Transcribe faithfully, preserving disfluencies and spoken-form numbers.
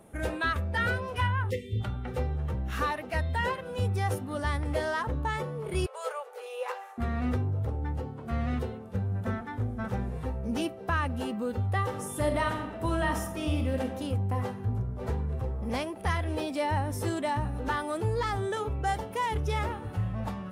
Rumah tangga, harga termijas bulan delapan ribu rupiah. Di pagi buta sedang pulas tidur kita, Neng Tarmija sudah bangun lalu bekerja.